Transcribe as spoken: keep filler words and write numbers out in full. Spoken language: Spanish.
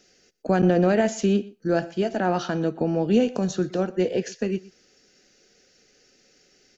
Cuando no era así, lo hacía trabajando como guía y consultor de expediciones.